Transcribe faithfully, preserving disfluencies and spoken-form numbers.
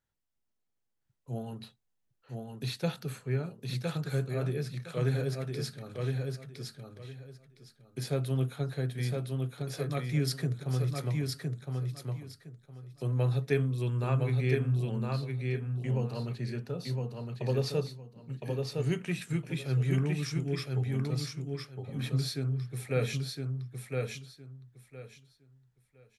Und Und ich dachte früher, ich die dachte Krankheit früher, die A D S, Krankheit A D S gibt es gar nicht. A D H S gibt es gar nicht. Ist halt so eine Krankheit wie, ist halt so eine Krankheit, ist halt ein aktives Kind, kann man nichts machen. Kind, kann man nichts machen. Und man hat dem so einen Namen gegeben, so einen Namen gegeben, überdramatisiert das. Aber das hat, aber das hat wirklich, wirklich einen biologischen Ursprung. Ein biologischen Ursprung. Mich ein bisschen geflasht, ein bisschen geflasht.